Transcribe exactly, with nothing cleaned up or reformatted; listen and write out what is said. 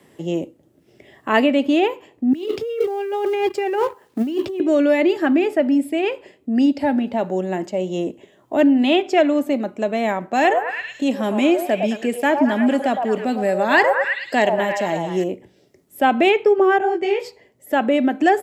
ये आगे देखिए, मीठी बोलो ने चलो। मीठी बोलो यानी हमें सभी से मीठा मीठा बोलना चाहिए। और ने चलो से मतलब है यहाँ पर कि हमें सभी के साथ नम्रता पूर्वक व्यवहार करना चाहिए। सबे तुम्हारो देश, सबे मतलब